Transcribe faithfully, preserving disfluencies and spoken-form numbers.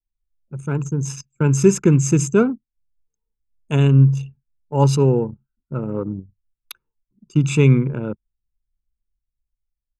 a Francis Franciscan sister, and also um, teaching uh,